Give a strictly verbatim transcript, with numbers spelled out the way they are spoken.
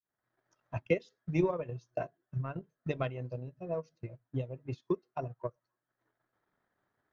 Aquest diu haver estat amant de Maria Antonieta d'Àustria i haver viscut a la cort.